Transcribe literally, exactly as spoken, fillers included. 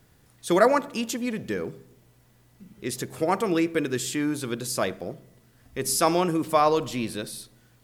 So what I want each of you to do is to quantum leap into the shoes of a disciple. It's someone who followed Jesus